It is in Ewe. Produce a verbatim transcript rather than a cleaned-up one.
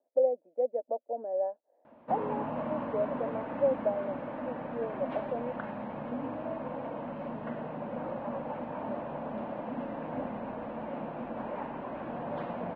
kple dzidzedzekpɔkpɔ me la, enya sukuviawo sena kple gbalẽ sukuviwo le eƒe nu.